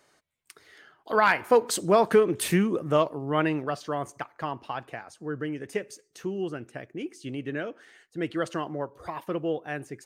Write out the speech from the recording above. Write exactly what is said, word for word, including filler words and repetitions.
All right, folks, welcome to the running restaurants dot com podcast, where we bring you the tips, tools, and techniques you need to know to make your restaurant more profitable and successful.